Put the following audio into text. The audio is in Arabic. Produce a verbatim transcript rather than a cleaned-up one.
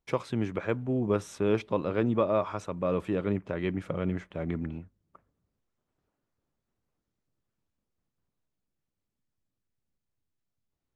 شخصي مش بحبه، بس قشطة. الأغاني بقى حسب بقى، لو في أغاني بتعجبني في أغاني مش بتعجبني.